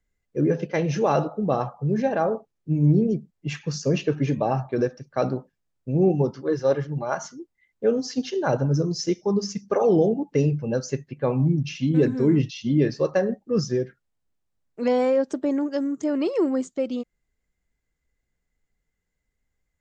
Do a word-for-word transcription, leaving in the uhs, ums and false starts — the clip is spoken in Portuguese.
eu ia ficar enjoado com barco. No geral, em mini excursões que eu fiz de barco, eu deve ter ficado uma ou duas horas no máximo, eu não senti nada, mas eu não sei quando se prolonga o tempo, né? Você fica um dia, Uhum. dois dias, ou até num cruzeiro. É, eu também não, eu não tenho nenhuma experiência.